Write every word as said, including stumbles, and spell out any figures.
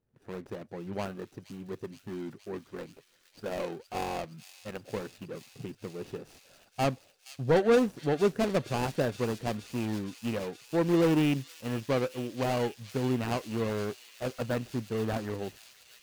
for example, you wanted it to be within food or drink. So, um, and of course, you know, taste delicious. Um, what was what was kind of the process when it comes to, you know, formulating and as well, well building out your, eventually building out your whole